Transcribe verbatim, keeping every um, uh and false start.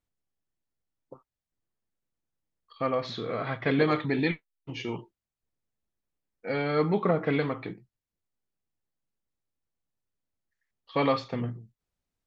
خلاص، آه، هكلمك بالليل ونشوف. آه، بكرة هكلمك كده. خلاص تمام.